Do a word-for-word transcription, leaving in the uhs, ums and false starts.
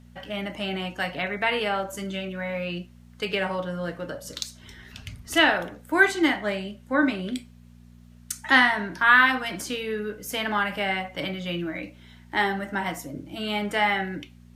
in a panic like everybody else in January to get a hold of the liquid lipsticks. So, fortunately for me, um, I went to Santa Monica at the end of January um, with my husband. And um,